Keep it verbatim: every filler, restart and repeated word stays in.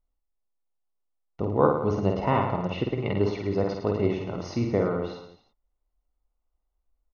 The work was an attack on the shipping industry's exploitation of seafarers.